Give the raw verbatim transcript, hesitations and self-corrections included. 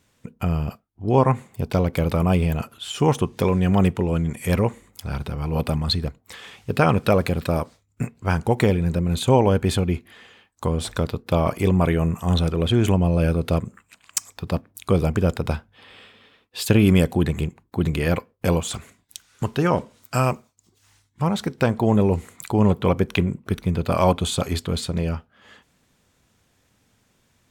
ää, vuoro, ja tällä kertaa on aiheena suostuttelun ja manipuloinnin ero. Lähdetään vähän luotaamaan sitä. Ja tämä on nyt tällä kertaa vähän kokeellinen tämmöinen solo-episodi, koska tota, Ilmari on ansaitulla syyslomalla, ja tota, tota, koitetaan pitää tätä striimiä kuitenkin, kuitenkin elossa. Mutta joo, ää, mä oon äskettäin kuunnellut, kuunnellut tuolla pitkin, pitkin tota autossa istuessani, ja